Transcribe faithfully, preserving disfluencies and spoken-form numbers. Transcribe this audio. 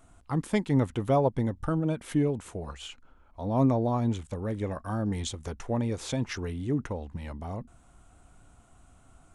I'm thinking of developing a permanent field force, along the lines of the regular armies of the twentieth century you told me about.